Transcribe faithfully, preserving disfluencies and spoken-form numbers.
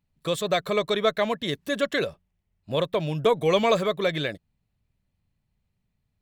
ଟିକସ ଦାଖଲ କରିବା କାମଟି ଏତେ ଜଟିଳ, ମୋର ତ ମୁଣ୍ଡ ଗୋଳମାଳ ହେବାକୁ ଲାଗିଲାଣି!